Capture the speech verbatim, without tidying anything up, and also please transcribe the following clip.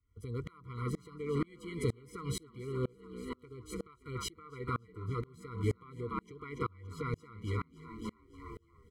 整个大盘还是相对弱，因为今天整个上市跌了大概七八呃七八百档股票都下跌，八九九百档下下跌。